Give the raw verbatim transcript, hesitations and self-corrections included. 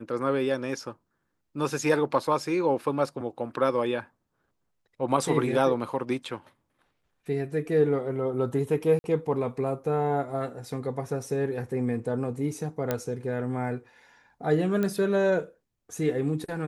mientras no veían eso. No sé si algo pasó así o fue más como comprado allá, o más Sí, obligado, fíjate, mejor dicho. fíjate que lo, lo, lo triste que es que por la plata ah, son capaces de hacer, hasta inventar noticias para hacer quedar mal. Allá en Venezuela, sí, hay muchas